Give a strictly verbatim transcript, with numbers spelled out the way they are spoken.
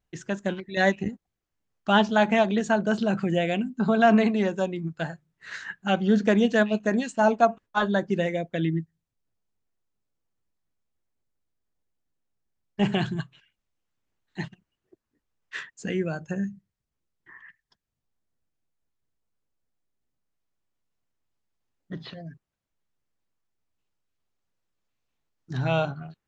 Discuss करने के लिए आए थे। पाँच लाख है, अगले साल दस लाख हो जाएगा ना, तो बोला नहीं नहीं ऐसा नहीं होता है। आप यूज करिए चाहे मत करिए, साल का पाँच लाख ही रहेगा आपका लिमिट। सही बात है। अच्छा। हाँ हाँ।